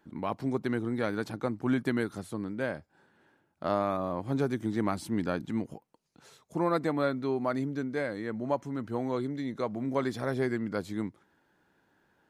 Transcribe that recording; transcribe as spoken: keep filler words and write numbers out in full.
뭐 아픈 것 때문에 그런 게 아니라 잠깐 볼일 때문에 갔었는데 아, 환자들이 굉장히 많습니다. 지금 코로나 때문에도 많이 힘든데 예, 몸 아프면 병원 가기 힘드니까 몸 관리 잘 하셔야 됩니다. 지금